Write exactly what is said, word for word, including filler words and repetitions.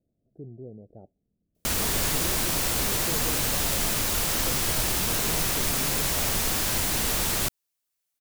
ขึ้นด้วยนะครับ